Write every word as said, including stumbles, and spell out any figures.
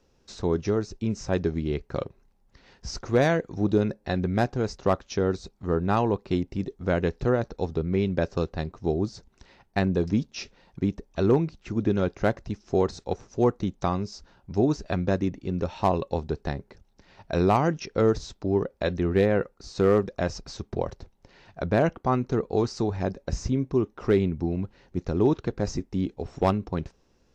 soldiers inside the vehicle. Square wooden and metal structures were now located where the turret of the main battle tank was, and the which, with a longitudinal tractive force of forty tons, was embedded in the hull of the tank. A large earth spur at the rear served as support. A Bergpanther also had a simple crane boom with a load capacity of one point five